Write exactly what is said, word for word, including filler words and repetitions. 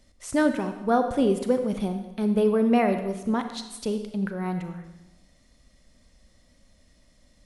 Snowdrop, well pleased, went with him, and they were married with much state and grandeur.